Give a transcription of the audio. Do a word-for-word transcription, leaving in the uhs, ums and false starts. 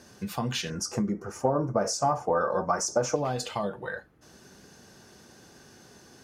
functions can be performed by software or by specialized hardware.